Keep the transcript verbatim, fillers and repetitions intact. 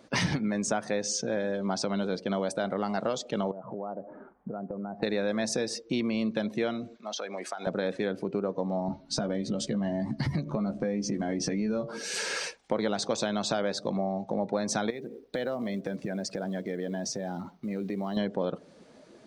mensajes eh, más o menos es que no voy a estar en Roland Garros, que no voy a jugar durante una serie de meses y mi intención, no soy muy fan de predecir el futuro como sabéis los que me conocéis y me habéis seguido, porque las cosas no sabes cómo, cómo pueden salir, pero mi intención es que el año que viene sea mi último año y poder